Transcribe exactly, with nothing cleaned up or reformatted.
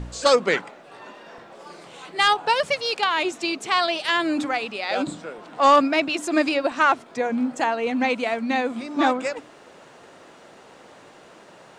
So big. Now, both of you guys do telly and radio. That's true. Or maybe some of you have done telly and radio. No, no. Get